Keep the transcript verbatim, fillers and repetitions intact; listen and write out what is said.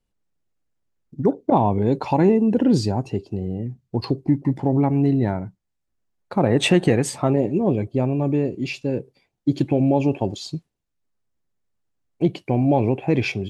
Yok be abi. Karaya indiririz ya tekneyi. O çok büyük bir problem değil yani. Karaya çekeriz. Hani ne olacak? Yanına bir işte iki ton mazot alırsın. iki ton mazot her işimizi